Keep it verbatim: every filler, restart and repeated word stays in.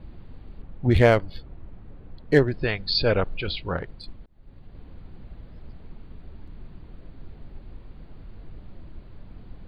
we have everything set up just right.